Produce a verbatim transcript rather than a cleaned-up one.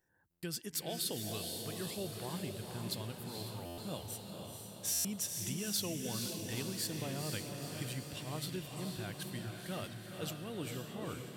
Because it's also little, but your whole body depends on it for overall health. Seed's D S O one Daily Symbiotic gives you positive impacts for your gut as well as your heart.